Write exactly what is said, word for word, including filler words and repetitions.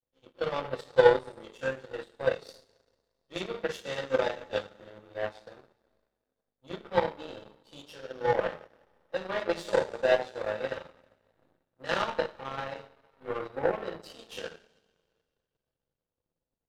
He put on his clothes and returned to his place. Do you understand what I have done for you? He asked them. You call me teacher and Lord, and rightly so, for that is what I am. Now that I, your Lord and teacher,